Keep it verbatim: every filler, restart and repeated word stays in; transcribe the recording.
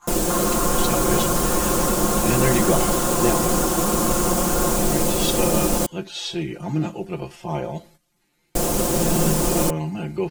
And there you go. Now, just uh, let's see. I'm going to open up a file. And, uh, I'm going to go